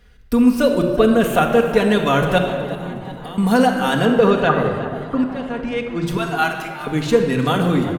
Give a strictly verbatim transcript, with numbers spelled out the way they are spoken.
तुमचं उत्पन्न सातत्याने वाढतं, आम्हाला आनंद होत आहे. तुमच्यासाठी एक उज्ज्वल आर्थिक भविष्य निर्माण होईल.